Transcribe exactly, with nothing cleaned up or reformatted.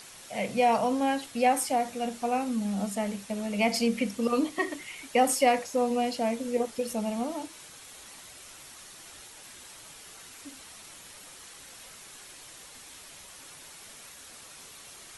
E, Ya onlar yaz şarkıları falan mı özellikle böyle? Gerçi Pitbull'un yaz şarkısı olmayan şarkısı yoktur sanırım ama.